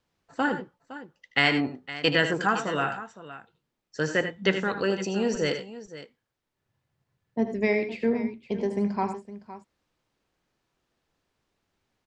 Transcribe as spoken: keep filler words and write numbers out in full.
fun, fun, and it doesn't cost a lot. So it's a different way to use it. That's very true. It doesn't cost.